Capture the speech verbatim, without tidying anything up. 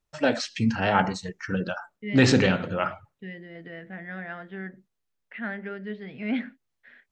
Netflix 平台啊这些之类的，类对似这样的，对吧？对对对，反正然后就是看了之后，就是因为